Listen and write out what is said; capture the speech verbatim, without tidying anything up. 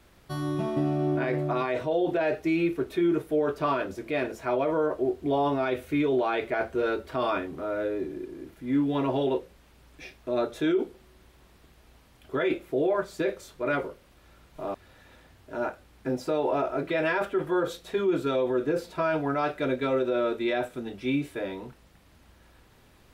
I, I hold that D for two to four times. Again, it's however long I feel like at the time. Uh, if you want to hold it uh, two, great, four, six, whatever. Uh, uh, and so uh, again, after verse two is over, this time we're not going to go to the, the F and the G thing.